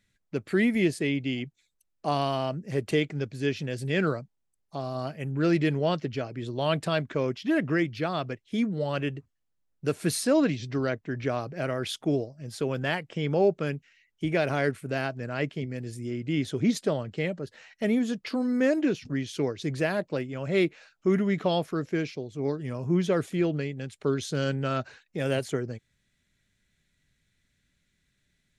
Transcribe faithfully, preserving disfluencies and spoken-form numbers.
The previous A D um, had taken the position as an interim uh, and really didn't want the job. He's a longtime coach, did a great job, but he wanted the facilities director job at our school. And so when that came open, he got hired for that. And then I came in as the A D. So he's still on campus, and he was a tremendous resource. Exactly. You know, hey, who do we call for officials? Or, you know, who's our field maintenance person? Uh, you know, that sort of thing.